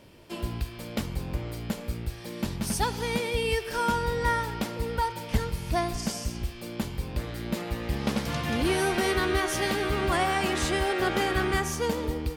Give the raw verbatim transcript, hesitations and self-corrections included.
Something you call love, but confess you've been a messin' where you shouldn't have been a messin'.